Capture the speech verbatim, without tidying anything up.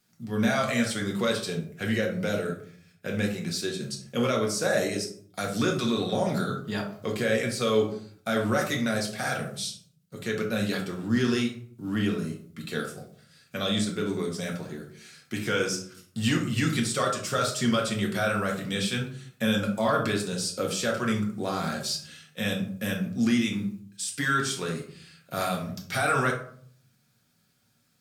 we're now answering the question, have you gotten better at making decisions? And what I would say is I've lived a little longer. Yeah. Okay. And so I recognize patterns. Okay. But now you have to really, really be careful. And I'll use a biblical example here because you, you can start to trust too much in your pattern recognition. And in our business of shepherding lives and, and leading spiritually, um, pattern rec-